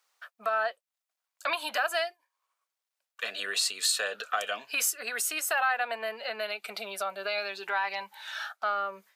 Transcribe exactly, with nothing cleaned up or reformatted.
But, I mean, he does it. And he receives said item. He's, he receives said item, and then and then it continues on to there. There's a dragon. Um,